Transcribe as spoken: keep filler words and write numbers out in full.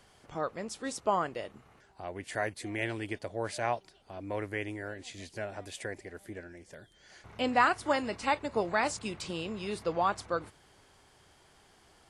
Departments responded. Uh, we tried to manually get the horse out, uh, motivating her, and she just didn't have the strength to get her feet underneath her. And that's when the technical rescue team used the Wattsburg